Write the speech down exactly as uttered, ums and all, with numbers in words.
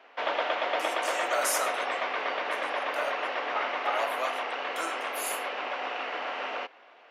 dédié à Saint-Denis, le notable, pour avoir deux nefs.